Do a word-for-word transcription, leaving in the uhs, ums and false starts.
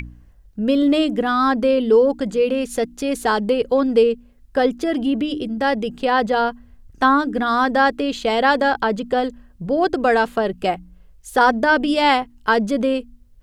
मिलने ग्रांऽ दे लोक जेह्ड़े सच्चे साद्दे होंदे कल्चर गी बी इं'दा दिक्खेआ जा तां ग्रांऽ दा ते शैह्‌रा दा अजकल बोह्त बड़ा फर्क ऐ साद्दा बी ऐ अज्ज दे